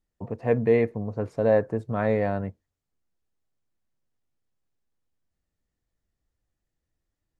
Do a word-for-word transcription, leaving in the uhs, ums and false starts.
بتحب ايه في المسلسلات؟ تسمع ايه يعني؟